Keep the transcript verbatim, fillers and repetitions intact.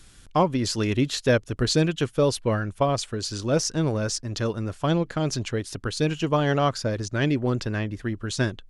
Obviously, at each step, the percentage of feldspar and phosphorus is less and less until in the final concentrates the percentage of iron oxide is ninety-one to ninety-three percent.